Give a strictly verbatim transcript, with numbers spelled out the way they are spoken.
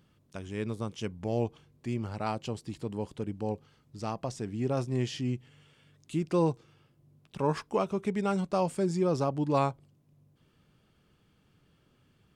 Takže jednoznačne bol tým hráčom z týchto dvoch, ktorý bol v zápase výraznejší. Kittle trošku ako keby na ňo tá ofenzíva zabudla.